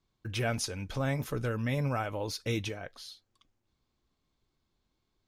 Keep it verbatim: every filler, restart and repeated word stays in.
Jensen playing for their main rivals Ajax.